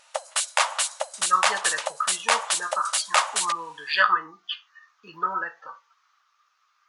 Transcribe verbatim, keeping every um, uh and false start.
Il en vient à la conclusion qu'il appartient au monde germanique et non latin.